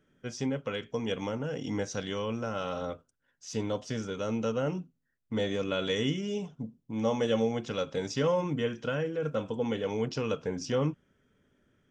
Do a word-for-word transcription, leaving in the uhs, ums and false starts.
al cine para ir con mi hermana y me salió la sinopsis de Dan Da Dan. Medio la leí, no me llamó mucho la atención, vi el tráiler, tampoco me llamó mucho la atención.